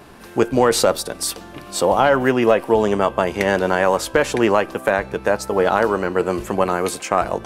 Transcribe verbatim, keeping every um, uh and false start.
with more substance. So I really like rolling them out by hand, and I especially like the fact that that's the way I remember them from when I was a child.